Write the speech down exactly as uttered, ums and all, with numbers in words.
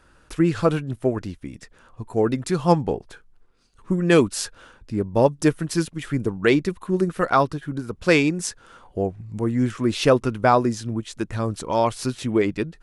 three hundred forty feet, according to Humboldt, who notes the above differences between the rate of cooling for altitude of the plains, or more usually sheltered valleys in which the towns are situated,